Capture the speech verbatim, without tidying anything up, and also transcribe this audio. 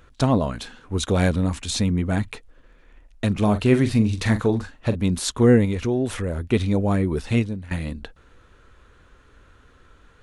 Starlight was glad enough to see me back, and like everything he tackled, had been squaring it all for our getting away with head and hand.